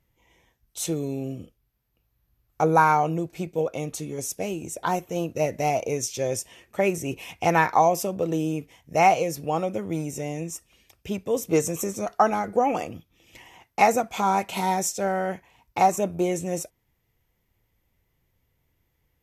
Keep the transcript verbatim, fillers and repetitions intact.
to allow new people into your space. I think that that is just crazy. And I also believe that is one of the reasons people's businesses are not growing. As a podcaster, as a business